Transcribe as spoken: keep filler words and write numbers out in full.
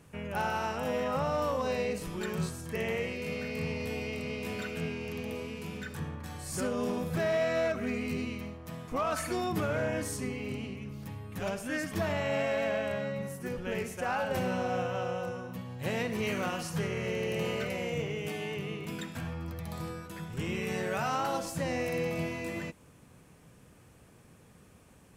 I always will stay. So ferry, cross the Mersey, 'cause this land's the place I love, and here I'll stay. Here I'll stay.